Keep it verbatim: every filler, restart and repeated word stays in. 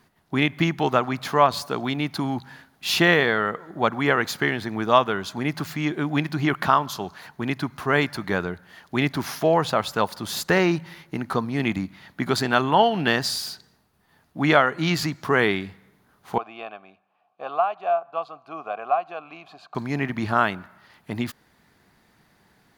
We need people that we trust, that we need to share what we are experiencing with others. We need to feel, we need to hear counsel. We need to pray together. We need to force ourselves to stay in community, because in aloneness, we are easy prey for the enemy. Elijah doesn't do that. Elijah leaves his community behind, and he